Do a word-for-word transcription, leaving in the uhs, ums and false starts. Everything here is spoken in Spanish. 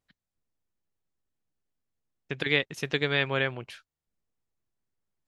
Siento que, siento que me demoré mucho.